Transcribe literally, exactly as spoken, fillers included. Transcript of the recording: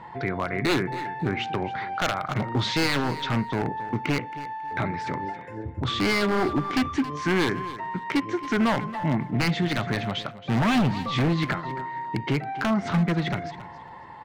と呼ばれる人からあの教えをちゃんと受けたんですよ。教えを受けつつ受けつつの、うん、練習時間増やしました。毎日じゅうじかん、月間さんびゃくじかんですよ。